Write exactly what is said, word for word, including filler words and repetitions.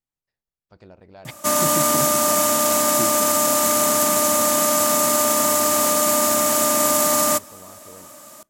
Para que la arreglara.